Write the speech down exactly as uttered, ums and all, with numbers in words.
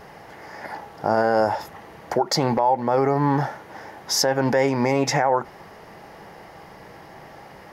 uh, fourteen baud modem, seven bay mini tower